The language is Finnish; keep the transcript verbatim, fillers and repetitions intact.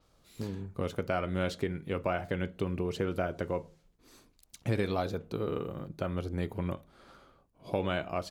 Hmm. Koska täällä myöskin jopa ehkä nyt tuntuu siltä, että kun erilaiset tämmöiset niin kuin homeasiat